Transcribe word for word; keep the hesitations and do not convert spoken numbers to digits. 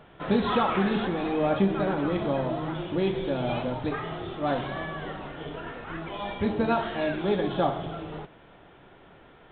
This sharp finish when you actually stand up and wave your wave the, the plate. Right. Please stand up and wave and shout.